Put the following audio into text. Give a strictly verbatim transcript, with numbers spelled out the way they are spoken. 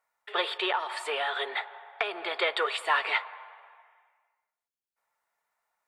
Sprich die Aufseherin. Ende der Durchsage.